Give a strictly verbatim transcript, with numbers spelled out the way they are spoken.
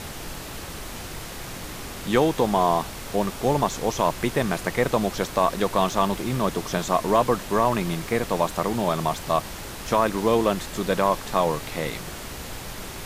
Joutomaa on kolmas osa pitemmästä kertomuksesta, joka on saanut innoituksensa Robert Browningin kertovasta runoelmasta Childe Roland to the Dark Tower Came.